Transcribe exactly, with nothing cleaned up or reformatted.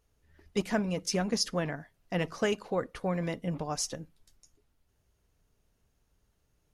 becoming its youngest winner, and a clay court tournament in Boston.